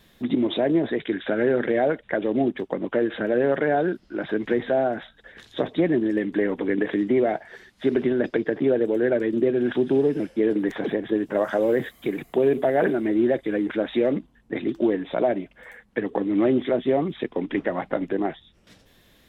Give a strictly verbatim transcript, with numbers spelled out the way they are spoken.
últimos años es que el salario real cayó mucho. Cuando cae el salario real, las empresas sostienen el empleo, porque en definitiva siempre tienen la expectativa de volver a vender en el futuro y no quieren deshacerse de trabajadores que les pueden pagar en la medida que la inflación les licúe el salario. Pero cuando no hay inflación se complica bastante más.